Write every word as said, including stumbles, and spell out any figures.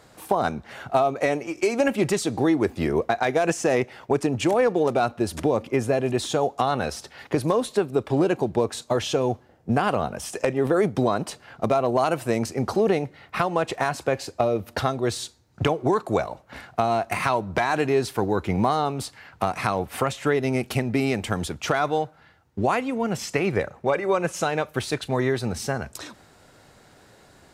fun. Um, and even if you disagree with you, I, I got to say, what's enjoyable about this book is that it is so honest, because most of the political books are so not honest. And you're very blunt about a lot of things, including how much aspects of Congress don't work well, uh, how bad it is for working moms, uh, how frustrating it can be in terms of travel. Why do you want to stay there? Why do you want to sign up for six more years in the Senate?